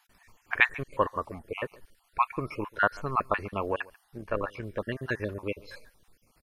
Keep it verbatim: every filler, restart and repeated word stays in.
Aquest informe complet pot consultar-se en la pàgina web de l'Ajuntament de Genovés.